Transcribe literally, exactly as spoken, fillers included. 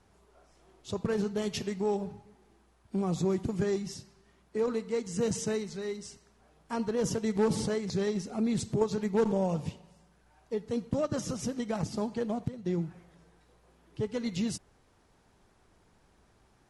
O presidente ligou umas oito vezes, eu liguei dezesseis vezes, a Andressa ligou seis vezes, a minha esposa ligou nove. Ele tem toda essa ligação que ele não atendeu. O que, que ele disse?